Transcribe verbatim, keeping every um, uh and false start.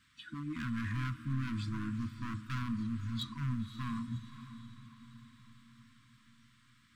Three and a half years there before finding his own son.